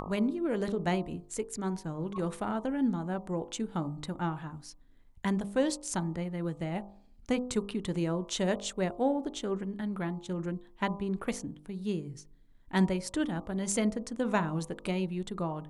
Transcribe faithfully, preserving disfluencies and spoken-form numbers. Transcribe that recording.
When you were a little baby, six months old, your father and mother brought you home to our house. And the first Sunday they were there, they took you to the old church where all the children and grandchildren had been christened for years. And they stood up and assented to the vows that gave you to God.